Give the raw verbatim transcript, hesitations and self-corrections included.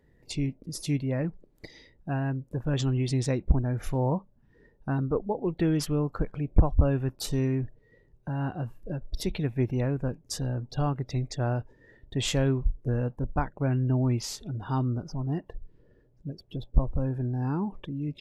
Studio. Um, the version I'm using is eight point oh four. Um, but what we'll do is we'll quickly pop over to uh, a, a particular video that uh, targeting to uh, to show the the background noise and hum that's on it. Let's just pop over now to YouTube.